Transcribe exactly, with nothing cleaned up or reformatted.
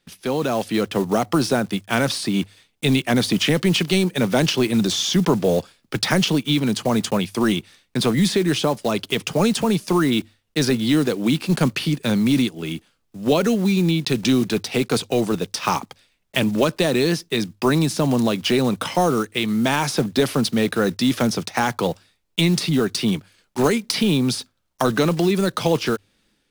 Philadelphia to represent the N F C in the N F C Championship game and eventually into the Super Bowl, potentially even in twenty twenty-three. And so if you say to yourself, like, if twenty twenty-three is a year that we can compete immediately, what do we need to do to take us over the top? And what that is, is bringing someone like Jalen Carter, a massive difference maker at defensive tackle, into your team. Great teams are going to believe in their culture.